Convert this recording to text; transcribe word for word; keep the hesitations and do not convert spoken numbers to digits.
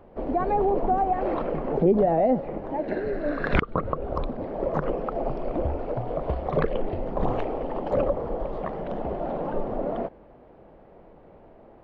Ya me gustó, ya. Sí, ya es.